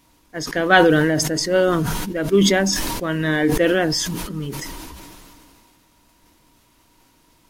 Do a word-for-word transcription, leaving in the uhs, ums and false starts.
Excavar durant l'estació de pluges quan el terra és humit.